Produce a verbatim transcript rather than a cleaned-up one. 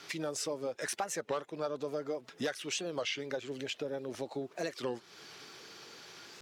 finansowe. Ekspansja Parku Narodowego, jak słyszymy, ma sięgać również terenów wokół elektro